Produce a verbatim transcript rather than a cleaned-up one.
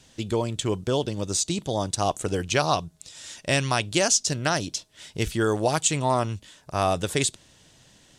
going to a building with a steeple on top for their job. And my guest tonight, if you're watching on uh, the Facebook